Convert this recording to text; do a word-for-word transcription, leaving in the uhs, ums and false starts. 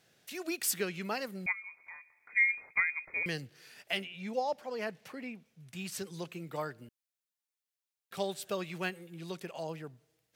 A few weeks ago, you might have and, and you all probably had pretty decent looking gardens. Cold spell, you went and you looked at all your